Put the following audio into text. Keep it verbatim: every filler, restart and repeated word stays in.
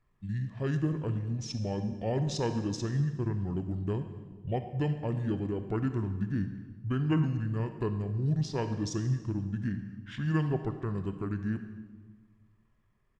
ಇಲ್ಲಿ ಹೈದರ್ ಅಲಿಯು ಸುಮಾರು ಆರು ಸಾವಿರ ಸೈನಿಕರನ್ನೊಳಗೊಂಡ ಮಕ್ದಮ್ ಅಲಿಯವರ ಪಡೆಗಳೊಂದಿಗೆ ಬೆಂಗಳೂರಿನ ತನ್ನ ಮೂರು ಸಾವಿರ ಸೈನಿಕರೊಂದಿಗೆ ಶ್ರೀರಂಗಪಟ್ಟಣದ ಕಡೆಗೆ